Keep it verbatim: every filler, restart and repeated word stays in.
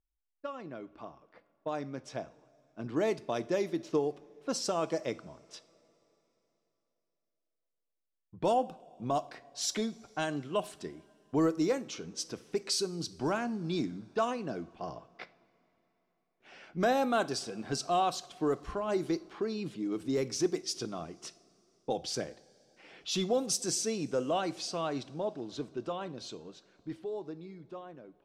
Dino Park by Mattel and read by David Thorpe for Saga Egmont. Bob, Muck, Scoop and Lofty were at the entrance to Fixham's brand new Dino Park. Mayor Madison has asked for a private preview of the exhibits tonight, Bob said. She wants to see the life-sized models of the dinosaurs before the new Dino Park.